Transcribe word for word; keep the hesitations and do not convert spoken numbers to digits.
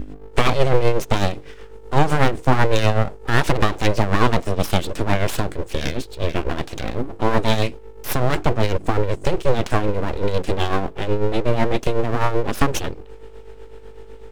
that either means that over-inform you often about things irrelevant to the decision to where you're so confused, you don't know what to do, or they selectively inform you, thinking they're telling you what you need to know, and maybe they're making the wrong assumption.